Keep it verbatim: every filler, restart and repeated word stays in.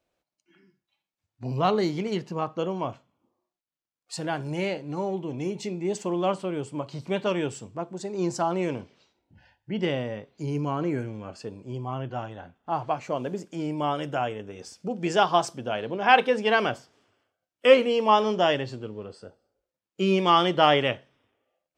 Bunlarla ilgili irtibatlarım var. Mesela ne, ne oldu, ne için diye sorular soruyorsun. Bak hikmet arıyorsun. Bak bu senin insani yönün. Bir de imani yönün var senin. İmani dairen. Ah bak şu anda biz imani dairedeyiz. Bu bize has bir daire. Bunu herkes giremez. Ehli imanın dairesidir burası. İmani daire.